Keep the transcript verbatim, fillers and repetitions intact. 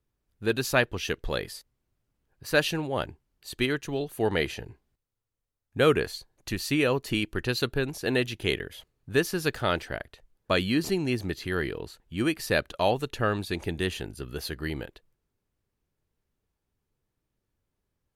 The Discipleship Place. Session one. Spiritual Formation. Notice to C L T participants and educators. This is a contract. By using these materials, you accept all the terms and conditions of this agreement.